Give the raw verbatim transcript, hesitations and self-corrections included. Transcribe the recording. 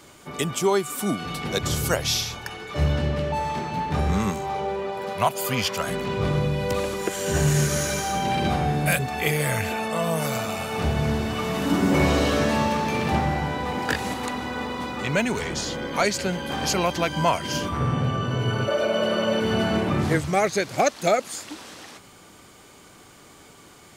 Enjoy food that's fresh. Mmm, not freeze-dried. And air. Oh. In many ways, Iceland is a lot like Mars. If Mars had hot tubs,